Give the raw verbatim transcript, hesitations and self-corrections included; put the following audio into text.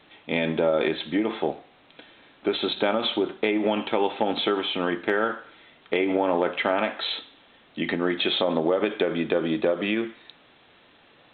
and uh, it's beautiful. This is Dennis with A one Telephone Service and Repair, A one Electronics. You can reach us on the web at w w w